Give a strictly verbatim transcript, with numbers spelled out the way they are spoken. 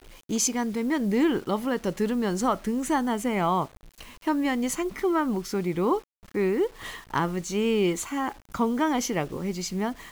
이 시간 되면 늘 러브레터 들으면서 등산하세요. 현미 언니 상큼한 목소리로 그 아버지 사, 건강하시라고 해주시면